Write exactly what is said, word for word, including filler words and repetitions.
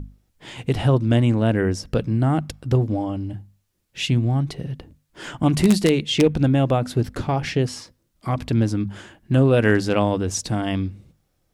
It held many letters, but not the one she wanted. On Tuesday, she opened the mailbox with cautious optimism. No letters at all this time.